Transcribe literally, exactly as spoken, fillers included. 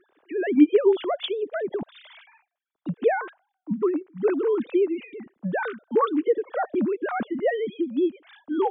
Залетел вообще пальцем. Я бы выбрал следующее. Да, может быть, это как-нибудь на вашей реальной сети, но